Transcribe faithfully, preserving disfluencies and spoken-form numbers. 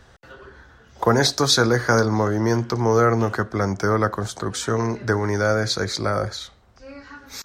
Con esto se aleja del movimiento moderno que planteó la construcción de unidades aisladas.